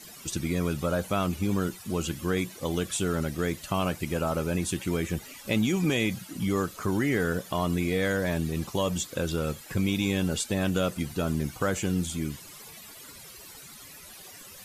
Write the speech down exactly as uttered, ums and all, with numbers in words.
to begin with, but I found humor was a great elixir and a great tonic to get out of any situation. And you've made your career on the air and in clubs as a comedian, a stand-up. You've done impressions. You've